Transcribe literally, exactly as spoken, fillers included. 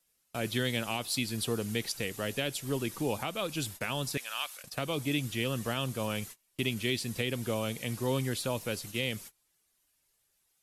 uh, during an off-season sort of mixtape, right? That's really cool. How about just balancing an offense? How about getting Jaylen Brown going, getting Jason Tatum going, and growing yourself as a game?